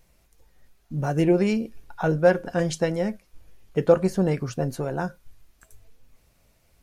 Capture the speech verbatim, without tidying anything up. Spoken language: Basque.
Badirudi Albert Einsteinek etorkizuna ikusten zuela.